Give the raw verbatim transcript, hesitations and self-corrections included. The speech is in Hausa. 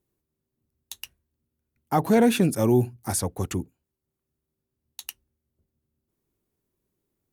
Akwai rashin tsaro a Sokoto.